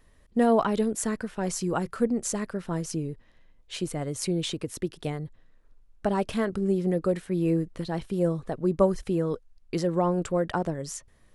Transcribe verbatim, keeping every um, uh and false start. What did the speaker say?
"No, I don't sacrifice you. I couldn't sacrifice you," she said as soon as she could speak again. "But I can't believe in a good for you that I feel, that we both feel, is a wrong toward others."